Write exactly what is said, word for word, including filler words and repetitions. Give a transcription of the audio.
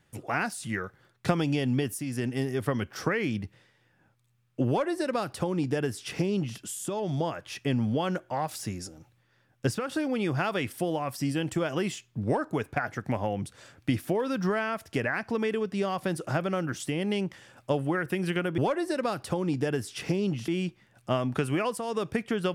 last year coming in midseason in, from a trade. What is it about Tony that has changed so much in one offseason? Especially when you have a full offseason to at least work with Patrick Mahomes before the draft, get acclimated with the offense, have an understanding of where things are going to be. What is it about Tony that has changed? Um, because we all saw the pictures of